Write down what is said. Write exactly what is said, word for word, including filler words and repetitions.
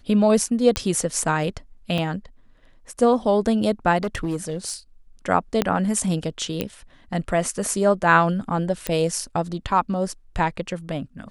He moistened the adhesive side and, still holding it by the tweezers, dropped it on his handkerchief and pressed the seal down on the face of the topmost package of banknotes.